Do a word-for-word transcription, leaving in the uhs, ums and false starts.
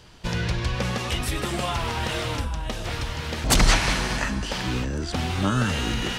Into the wild. And here's my